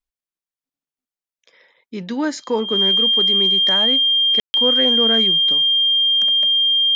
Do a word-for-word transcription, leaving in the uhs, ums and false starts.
I due scorgono il gruppo di militari che accorre in loro aiuto.